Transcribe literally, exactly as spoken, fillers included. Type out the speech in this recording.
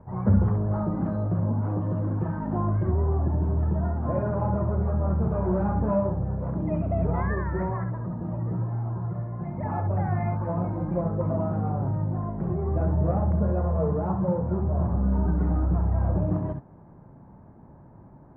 Nag-drop sa ilang mga raffle coupon.